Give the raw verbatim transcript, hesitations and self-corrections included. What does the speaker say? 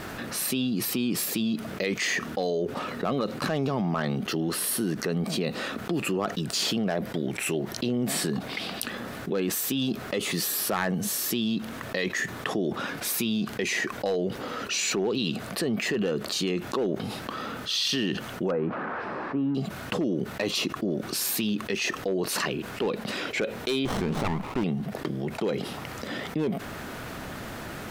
C C C H O， 然而碳要满足四根键，不足要以氢来补足，因此为 C H 三 C H 二 C H O， 所以正确的结构是为 C 二 H 五 C H O 才对，所以 A 选项并不对，因为